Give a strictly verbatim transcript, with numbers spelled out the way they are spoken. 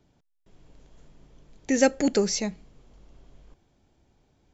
ты запутался